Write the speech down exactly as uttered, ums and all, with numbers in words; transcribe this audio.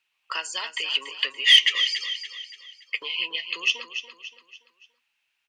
казати йому тобі щось. Княгиня тужна?